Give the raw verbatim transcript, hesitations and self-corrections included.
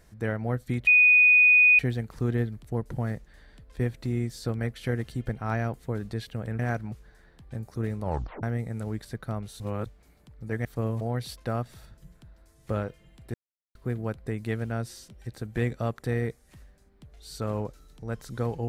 There are more features included in four point fifty, so make sure to keep an eye out for additional info, including long timing in the weeks to come. So they're gonna show more stuff, but this is basically what they've given us. It's a big update, so let's go over